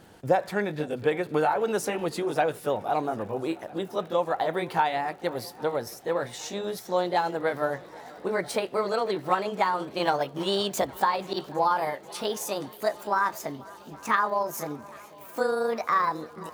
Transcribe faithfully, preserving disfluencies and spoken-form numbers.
That turned into the biggest. Was I wasn't the same with you? Was I with Philip? I don't remember. But we we flipped over every kayak. There was there was there were shoes flowing down the river. We were cha- we were literally running down, you know, like knee to thigh deep water, chasing flip flops and towels and food. Um,